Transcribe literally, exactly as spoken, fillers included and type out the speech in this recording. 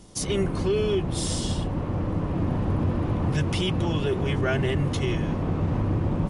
This includes the people that we run into